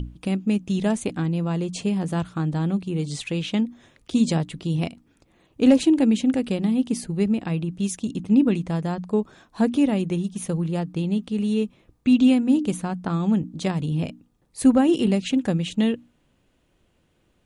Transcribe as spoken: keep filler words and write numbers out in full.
Camp में तीरा से आने वाले छह हजार खानदानों की रजिस्ट्रेशन की जा चुकी है। इलेक्शन कमीशन का कहना है कि सूबे में आईडीपीज की इतनी बड़ी तादाद को हक़ रायदही की सहूलियात देने के लिए पीडीएमए के साथ ताउन जारी है। सूबाई इलेक्शन कमिश्नर